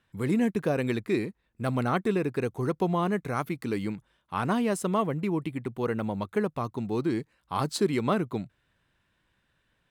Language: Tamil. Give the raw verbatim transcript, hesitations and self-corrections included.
வெளிநாட்டுக்காரங்களுக்கு நம்ம நாட்டுல இருக்குற குழப்பமான டிராஃபிக்லயும் அனாயாசமா வண்டி ஓட்டிக்கிட்டு போற நம்ம மக்கள பாக்கும்போது ஆச்சரியமா இருக்கும்.